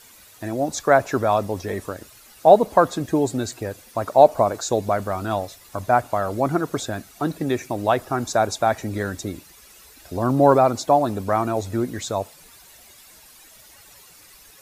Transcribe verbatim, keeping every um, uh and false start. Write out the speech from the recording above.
and it won't scratch your valuable J-frame. All the parts and tools in this kit, like all products sold by Brownells, are backed by our one hundred percent unconditional lifetime satisfaction guarantee. To learn more about installing the Brownells do-it-yourself